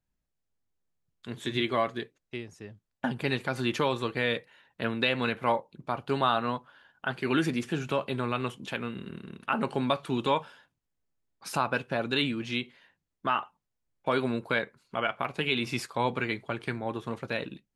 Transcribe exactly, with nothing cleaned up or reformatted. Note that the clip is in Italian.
Non so se ti ricordi. Sì, sì. Anche nel caso di Choso, che è un demone però in parte umano, anche con lui si è dispiaciuto e non l'hanno, cioè non, hanno combattuto, sta per perdere Yuji, ma poi comunque, vabbè, a parte che lì si scopre che in qualche modo sono fratelli.